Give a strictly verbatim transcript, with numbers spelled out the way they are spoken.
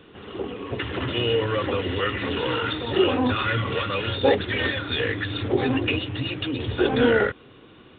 More of the workforce. One time one oh six point six with A T Tool Center.